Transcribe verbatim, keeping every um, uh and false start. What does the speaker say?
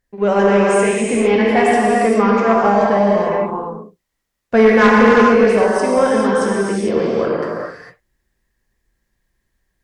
Will and I say you can manifest and you can mantra all day long, but you're not going to get the results you want unless you do the healing work.